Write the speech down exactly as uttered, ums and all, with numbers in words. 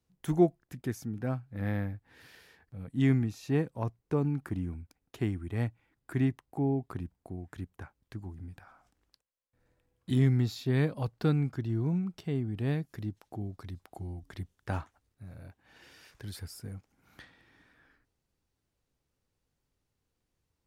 두 곡 듣겠습니다. 예. 어, 이은미 씨의 어떤 그리움, K-윌의 그립고 그립고 그립다 두 곡입니다. 이은미 씨의 어떤 그리움, K-윌의 그립고 그립고 그립다 예, 들으셨어요.